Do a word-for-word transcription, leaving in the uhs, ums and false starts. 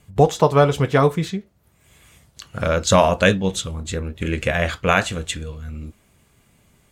Botst dat wel eens met jouw visie? Uh, het zal altijd botsen, want je hebt natuurlijk je eigen plaatje wat je wil. En